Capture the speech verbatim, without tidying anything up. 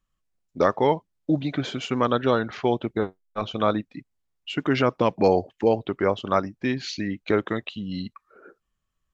D'accord? Ou bien que ce, ce manager a une forte personnalité. Ce que j'entends par forte personnalité, c'est quelqu'un qui